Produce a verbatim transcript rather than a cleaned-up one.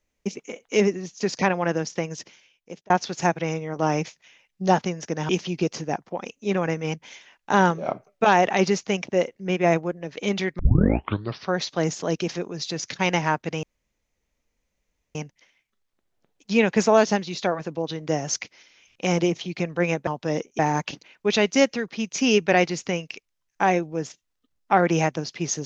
if, if it's just kind of one of those things, if that's what's happening in your life, nothing's going to help if you get to that point. You know what I mean? Um, yeah. But I just think that maybe I wouldn't have injured myself in the first place, like if it was just kind of happening. You know, because a lot of times you start with a bulging disc, and if you can bring it, help it back, which I did through P T, but I just think I was already had those pieces